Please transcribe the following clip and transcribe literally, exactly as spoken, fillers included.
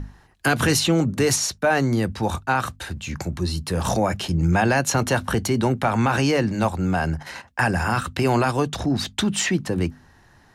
Impression d'Espagne pour harpe du compositeur Joaquín Malats, interprété donc par Marielle Nordman à la harpe, et on la retrouve tout de suite avec